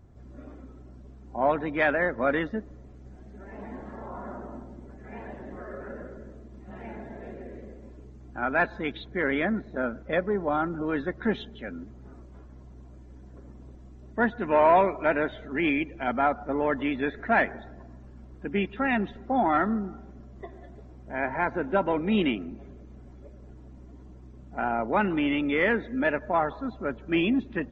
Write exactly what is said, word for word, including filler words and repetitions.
Altogether, what is it? Now that's the experience of everyone who is a Christian. First of all, let us read about the Lord Jesus Christ. To be transformed uh, has a double meaning. Uh, one meaning is metaphoresis, which means to